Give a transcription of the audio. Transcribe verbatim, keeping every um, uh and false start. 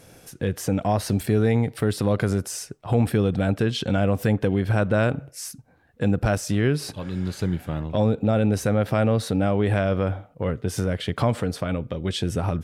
It's an awesome feeling, first of all, because it's home field advantage, and I don't think that we've had that in the past years. Not in the semifinal. Only, not in the semifinal. So now we have, a, or this is actually a conference final, but which is a halv,